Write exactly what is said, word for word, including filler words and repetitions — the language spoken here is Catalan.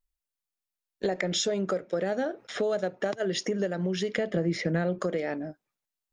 La cançó incorporada fou adaptada a l'estil de la música tradicional coreana.